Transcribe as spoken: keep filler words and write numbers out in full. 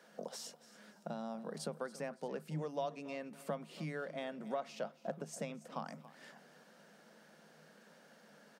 Uh, right, so for example, if you were logging in from here and Russia at the same time,